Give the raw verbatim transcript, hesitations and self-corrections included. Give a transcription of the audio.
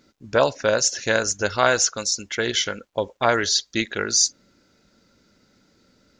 Belfast has the highest concentration of Irish speakers.